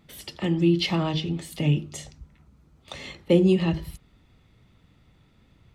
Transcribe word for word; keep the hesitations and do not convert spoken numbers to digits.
and recharging state. Then you have